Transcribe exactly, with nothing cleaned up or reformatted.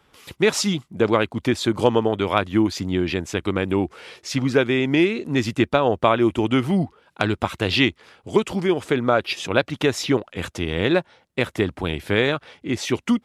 Merci d'avoir écouté ce grand moment de radio signé Eugène Sacomano. Si vous avez aimé, n'hésitez pas à en parler autour de vous, à le partager. Retrouvez On fait le match sur l'application R T L, R T L point F R et sur toutes